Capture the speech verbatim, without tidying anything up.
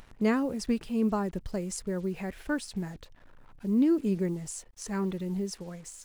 Now, as we came by the place where we had first met, a new eagerness sounded in his voice.